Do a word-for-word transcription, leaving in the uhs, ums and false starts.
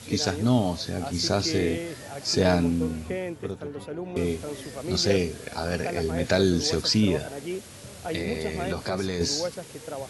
Quizás no, o sea, quizás eh, sean, eh, no sé, a ver, el metal se oxida, eh, los cables